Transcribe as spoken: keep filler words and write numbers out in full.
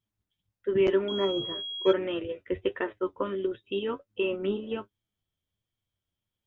Tuvieron una hija, Cornelia, que se casó con Lucio Emilio Ptolomeo.